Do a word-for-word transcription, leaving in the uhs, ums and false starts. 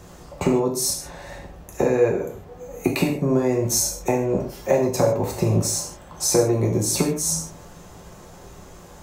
clothes, uh, equipment, and any type of things selling in the streets.